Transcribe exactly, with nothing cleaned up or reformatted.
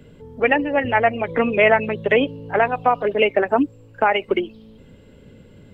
விலங்குகள் நலன் மற்றும் மேலாண்மை துறை, அழகப்பா பல்கலைக்கழகம், காரைக்குடி.